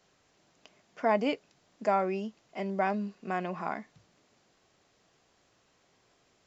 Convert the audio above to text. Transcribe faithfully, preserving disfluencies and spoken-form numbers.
Pradip Gauri and Ram Manohar